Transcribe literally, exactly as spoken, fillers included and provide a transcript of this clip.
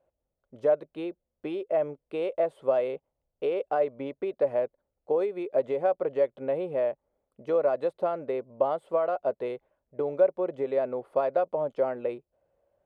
ਜਦ ਕਿ P M K S Y A I B P ਤਹਿਤ ਕੋਈ ਵੀ ਅਜਿਹਾ ਪ੍ਰੋਜੈਕਟ ਨਹੀਂ ਹੈ ਜੋ ਰਾਜਸਥਾਨ ਦੇ ਬਾਂਸਵਾੜਾ ਅਤੇ ਡੂੰਗਰਪੁਰ ਜ਼ਿਲ੍ਹਿਆਂ ਨੂੰ ਫਾਇਦਾ ਪਹੁੰਚਾਉਣ ਲਈ